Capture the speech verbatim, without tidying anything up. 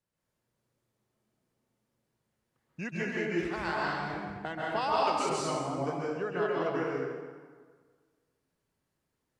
You can be kind and fond of someone that you're not really